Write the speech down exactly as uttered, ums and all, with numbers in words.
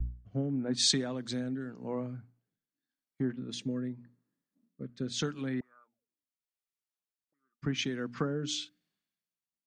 home. Nice to see Alexander and Laura here this morning. But uh, certainly uh, appreciate our prayers